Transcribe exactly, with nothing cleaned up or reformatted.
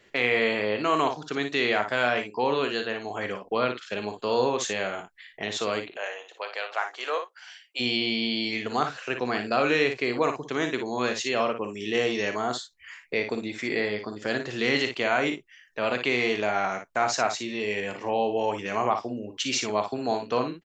Eh, no, no, justamente acá en Córdoba ya tenemos aeropuertos, tenemos todo, o sea, en eso hay, eh, te puedes quedar tranquilo. Y lo más recomendable es que, bueno, justamente como vos decís, ahora con mi ley y demás, eh, con, difi- eh, con diferentes leyes que hay, la verdad que la tasa así de robos y demás bajó muchísimo, bajó un montón.